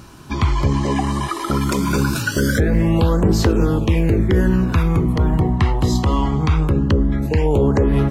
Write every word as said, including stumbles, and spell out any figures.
Em muốn sự bình yên anh phải sống vô định.